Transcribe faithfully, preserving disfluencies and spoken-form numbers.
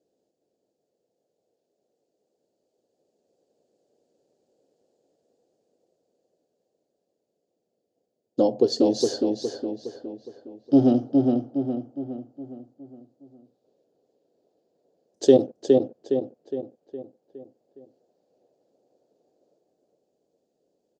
No, pues sí, pues sí, pues sí, pues sí. Ujú, ujú, ujú, ujú, ujú, ujú, ujú. Sí, sí, sí, sí, sí, sí, sí.